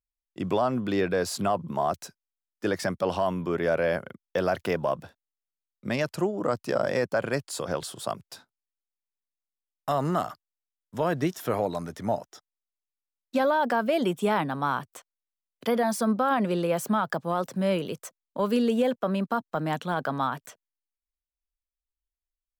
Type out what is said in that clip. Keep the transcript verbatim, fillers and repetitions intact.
Ibland blir det snabbmat, till exempel hamburgare eller kebab. Men jag tror att jag äter rätt så hälsosamt. Anna, vad är ditt förhållande till mat? Jag lagar väldigt gärna mat. Redan som barn ville jag smaka på allt möjligt och ville hjälpa min pappa med att laga mat.